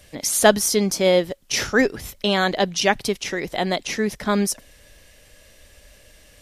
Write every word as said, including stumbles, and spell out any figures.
substantive truth and objective truth, and that truth comes